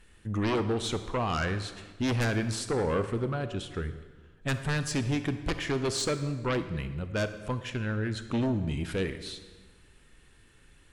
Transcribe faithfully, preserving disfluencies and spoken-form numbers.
agreeable surprise he had in store for the magistrate, and fancied he could picture the sudden brightening of that functionary's gloomy face.